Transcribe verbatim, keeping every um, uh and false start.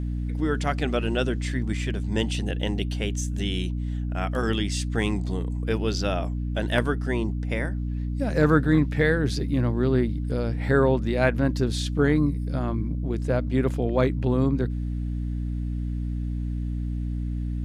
We were talking about another tree we should have mentioned that indicates the uh, early spring bloom. It was uh, an evergreen pear. Yeah, evergreen pears that, you know, really uh, herald the advent of spring um, with that beautiful white bloom. They're